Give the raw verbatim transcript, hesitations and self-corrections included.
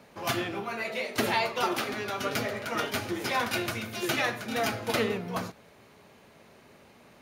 when I get tied up, even I'm a